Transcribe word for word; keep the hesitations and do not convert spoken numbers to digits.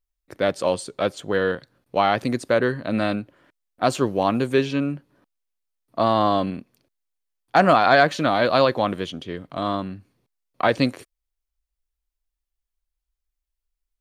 that's also that's where why I think it's better. And then as for WandaVision, um, I don't know. I actually no, I, I like WandaVision too. Um, I think